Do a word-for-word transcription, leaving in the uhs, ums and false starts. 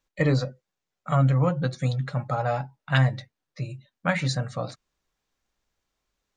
It is on the road between Kampala and the Murchison Falls.